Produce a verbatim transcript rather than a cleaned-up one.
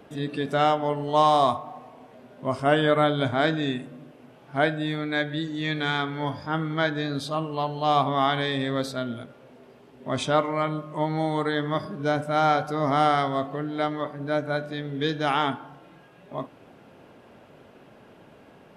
كتاب الله وخير الهدي هدي نبينا محمد صلى الله عليه وسلم وشر الأمور محدثاتها وكل محدثة بدعة